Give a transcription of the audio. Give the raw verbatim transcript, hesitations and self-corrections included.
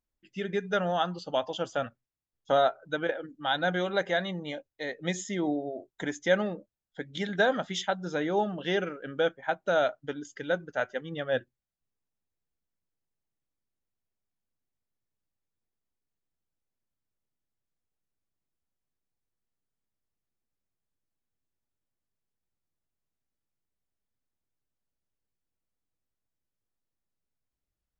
كتير جدا وهو عنده سبعتاشر سنه. فده بي... معناه بيقول لك يعني ان ميسي وكريستيانو في الجيل ده مفيش حد زيهم غير امبابي، حتى بالسكيلات بتاعت يمين يامال.